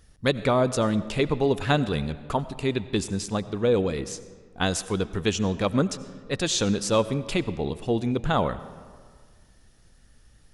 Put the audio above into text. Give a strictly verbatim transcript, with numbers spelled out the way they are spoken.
Red Guards are incapable of handling a complicated business like the railways. As for the provisional government, it has shown itself incapable of holding the power.